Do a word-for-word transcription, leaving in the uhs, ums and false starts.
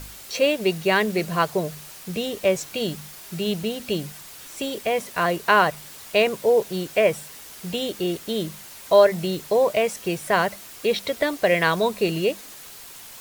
छह विज्ञान विभागों D S T, D B T, C S I R, M O E S, D A ई और D O S के साथ इष्टतम परिणामों के लिए